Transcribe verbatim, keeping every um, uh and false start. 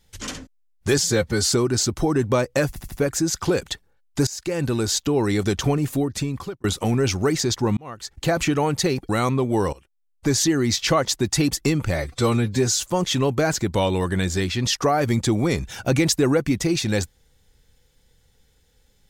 This episode is supported by F X's Clipped, the scandalous story of the twenty fourteen Clippers owner's racist remarks captured on tape around the world. The series charts the tape's impact on a dysfunctional basketball organization striving to win against their reputation as